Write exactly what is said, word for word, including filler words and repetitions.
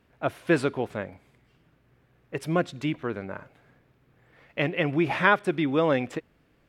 a physical thing. It's much deeper than that. And, and we have to be willing to